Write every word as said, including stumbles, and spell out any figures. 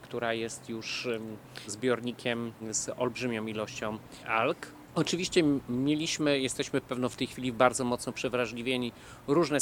która jest już zbiornikiem z olbrzymią ilością alg. Oczywiście mieliśmy, jesteśmy pewno w tej chwili bardzo mocno przewrażliwieni różne